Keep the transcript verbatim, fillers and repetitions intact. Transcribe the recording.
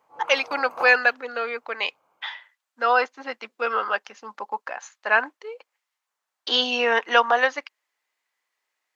El hijo no puede andar de novio con ella. No, este es el tipo de mamá que es un poco castrante. Y eh, lo malo es de que